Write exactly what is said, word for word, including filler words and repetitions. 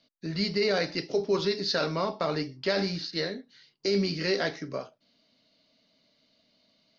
L'idée a été proposée initialement par les Galiciens émigrés à Cuba.